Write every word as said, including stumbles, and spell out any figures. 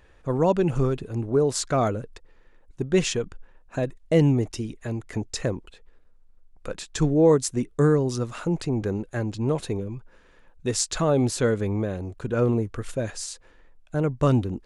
For Robin Hood and Will Scarlet, the bishop had enmity and contempt, but towards the Earls of Huntingdon and Nottingham, this time-serving man could only profess an abundant